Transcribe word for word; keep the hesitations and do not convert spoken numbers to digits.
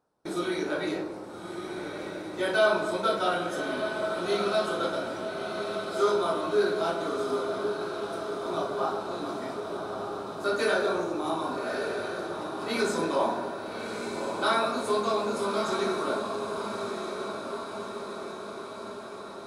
சொல்லுவீங்க ரவிய கேட்டா சொந்தக்காரன்னு சொல்லுவீங்க. நீங்க தான் சொந்தக்காரன். சிவகுமார் வந்து கார்த்தியோட சொந்தக்காரன். அவங்க அப்பா சத்யராஜ் அவங்களுக்கு மாமா. நீங்க சொந்தம். நான் வந்து சொந்தம் வந்து சொந்தம் சொல்லிக்க கூடாது.